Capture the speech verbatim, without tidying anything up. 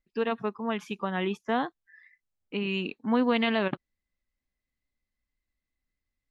lectura fue como El psicoanalista, y muy buena la verdad.